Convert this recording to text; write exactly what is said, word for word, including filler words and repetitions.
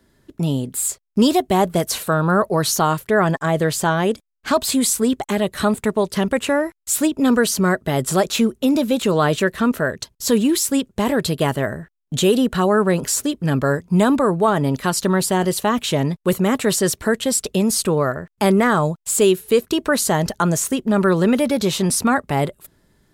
Needs. Need a bed that's firmer or softer on either side? Helps you sleep at a comfortable temperature? Sleep Number Smart Beds let you individualize your comfort, so you sleep better together. J D Power ranks Sleep Number number one in customer satisfaction with mattresses purchased in-store. And now, save fifty percent on the Sleep Number Limited Edition Smart Bed